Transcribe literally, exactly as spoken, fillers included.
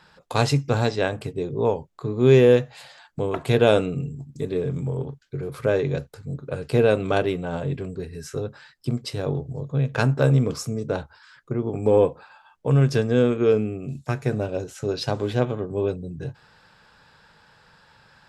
과식도 하지 않게 되고 그거에 뭐 계란 이래 뭐 그런 프라이 같은 거, 아, 계란말이나 이런 거 해서 김치하고 뭐 그냥 간단히 먹습니다. 그리고 뭐 오늘 저녁은 밖에 나가서 샤브샤브를 먹었는데